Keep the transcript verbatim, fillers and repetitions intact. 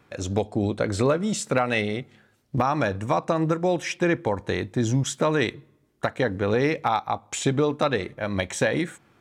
z boku, tak z levé strany máme dva Thunderbolt čtyři porty, ty zůstaly tak, jak byly a, a přibyl tady MagSafe.